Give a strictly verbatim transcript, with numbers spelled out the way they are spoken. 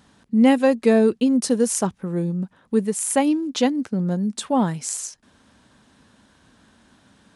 Never go into the supper room with the same gentleman twice.